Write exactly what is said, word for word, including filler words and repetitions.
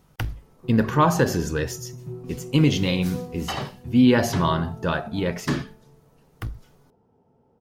In the processes list, its image name is V S mon dot E X E.